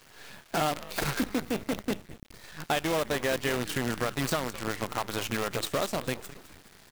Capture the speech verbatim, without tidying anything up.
Um, I do want to thank uh, Jalen Streamer for our theme song, which is original composition you wrote just for us. I think